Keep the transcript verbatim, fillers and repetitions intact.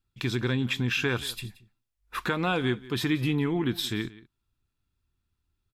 заграничной шерсти. В канаве посередине улицы